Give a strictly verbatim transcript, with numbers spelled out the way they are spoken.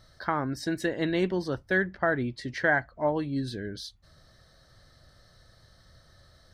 com since it enables a third party to track all users.